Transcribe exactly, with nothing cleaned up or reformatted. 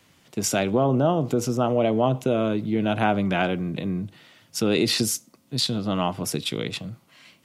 decide, well, no, this is not what I want. Uh, you're not having that. And, and so it's just, it's just an awful situation.